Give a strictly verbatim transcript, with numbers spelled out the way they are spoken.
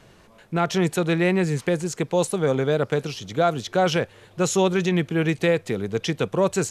Načelnica odeljenja za inspekcijske poslove Olivera Petrušić-Gavrić kaže da su određeni prioriteti, ali da čitav proces